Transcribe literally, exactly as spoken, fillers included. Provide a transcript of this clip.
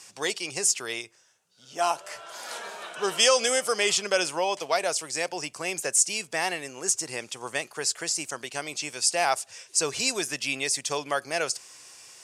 Breaking history. Yuck. Reveal new information about his role at the White House. For example, he claims that Steve Bannon enlisted him to prevent Chris Christie from becoming chief of staff, so he was the genius who told Mark Meadows